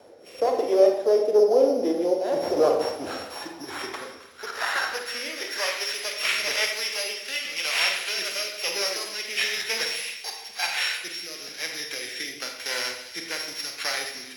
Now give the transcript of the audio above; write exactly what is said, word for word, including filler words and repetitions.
thought that you had created a wound in your astronaut. What happened to you? It's like this is like an everyday thing, you know. I'm doing about something I'm not making you do it. It's not an everyday thing, but uh, it doesn't surprise me.